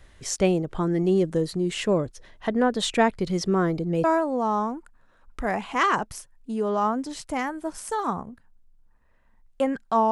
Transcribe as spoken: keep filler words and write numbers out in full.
The stain upon the knee of those new shorts had not distracted his mind and made are long. Perhaps you'll understand the song. In all